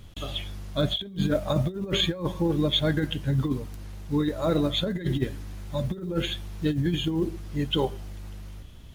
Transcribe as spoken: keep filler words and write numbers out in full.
Ацәымза абырлаш иалху рлашагак иҭагылоуп. Уи арлашагагьы абырлаш иаҩызоу иаҿоуп.